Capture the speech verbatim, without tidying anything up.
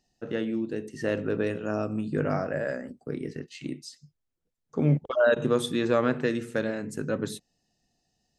ti aiuta e ti serve per eh, migliorare in quegli esercizi. Comunque ti posso dire solamente le differenze tra persone.